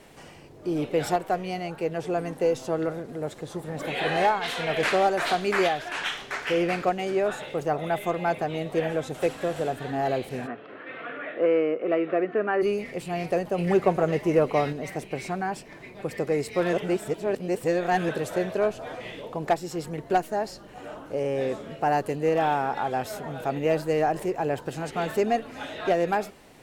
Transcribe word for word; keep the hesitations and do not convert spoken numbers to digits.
Y pensar también en que no solamente son los, los que sufren esta enfermedad, sino que todas las familias que viven con ellos, pues de alguna forma también tienen los efectos de la enfermedad del Alzheimer. Eh, el Ayuntamiento de Madrid es un ayuntamiento muy comprometido con estas personas, puesto que dispone de tres centros con casi seis mil plazas eh, para atender a, a las familias de a las personas con Alzheimer, y además